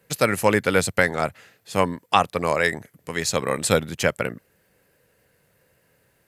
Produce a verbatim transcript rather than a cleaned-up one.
Först när du får lite lösa pengar som arton-åring på vissa områden så är det du köper en